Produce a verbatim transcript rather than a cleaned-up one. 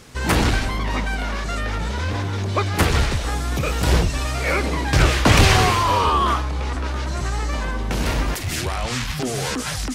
Round four.